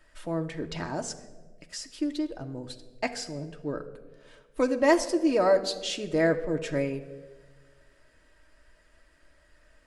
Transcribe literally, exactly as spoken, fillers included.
performed her task, executed a most excellent work. For the best of the arts she there portrayed.